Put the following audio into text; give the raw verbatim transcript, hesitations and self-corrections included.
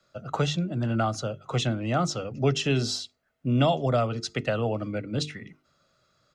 a question and then an answer, a question and the answer, which is not what I would expect at all in a murder mystery.